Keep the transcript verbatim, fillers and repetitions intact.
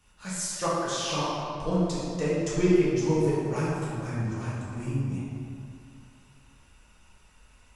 I struck a sharp, pointed, dead twig and drove it right through my right wing.